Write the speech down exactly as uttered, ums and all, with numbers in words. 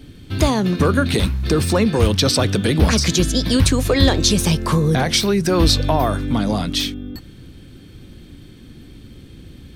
Them. Burger King. They're flame broiled just like the big ones. I could just eat you two for lunch. Yes, I could. Actually, those are my lunch.